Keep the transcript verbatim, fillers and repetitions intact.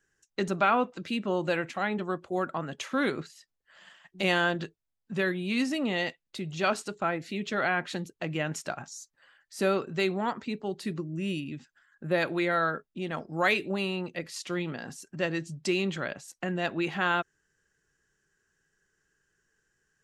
It's about the people that are trying to report on the truth, and they're using it to justify future actions against us. So they want people to believe that we are, you know, right-wing extremists, that it's dangerous, and that we have